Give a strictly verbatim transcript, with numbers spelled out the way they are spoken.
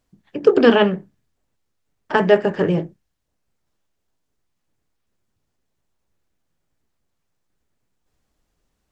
Itu beneran ada kakak lihat.